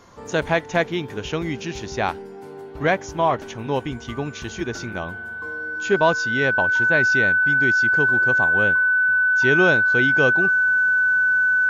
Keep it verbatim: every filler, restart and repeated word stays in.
在 PegTech Incorporated 的声誉支持下 ，RackSmart 承诺并提供持续的性能，确保企业保持在线并对其客户可访问、结论和一个公